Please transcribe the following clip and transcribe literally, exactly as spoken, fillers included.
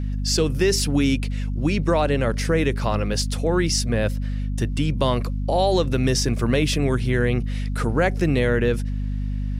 So this week, we brought in our trade economist, Tori Smith, to debunk all of the misinformation we're hearing, correct the narrative,